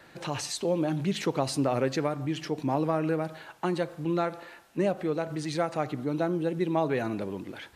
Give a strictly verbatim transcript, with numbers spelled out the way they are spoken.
Tahsiste olmayan birçok aslında aracı var, birçok mal varlığı var. Ancak bunlar ne yapıyorlar? Biz icra takibi gönderme üzere bir mal beyanında bulundular.